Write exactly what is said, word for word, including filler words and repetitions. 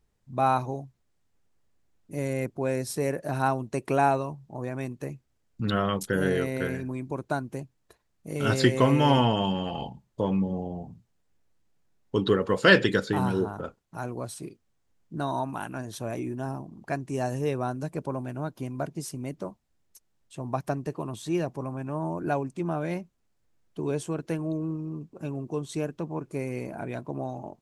bajo, eh, puede ser ajá, un teclado, obviamente, No, ok, ok. eh, muy importante. Así Eh, como, como cultura profética, sí me ajá, gusta. algo así. No, mano, eso hay una cantidades de bandas que por lo menos aquí en Barquisimeto son bastante conocidas. Por lo menos la última vez tuve suerte en un, en un concierto porque había como